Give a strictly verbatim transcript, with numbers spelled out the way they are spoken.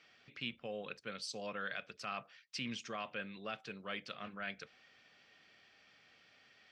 people. It's been a slaughter at the top. Teams dropping left and right to unranked.